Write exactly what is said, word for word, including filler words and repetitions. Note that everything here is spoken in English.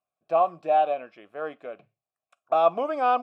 Dumb dad energy. Very good. Uh, moving on.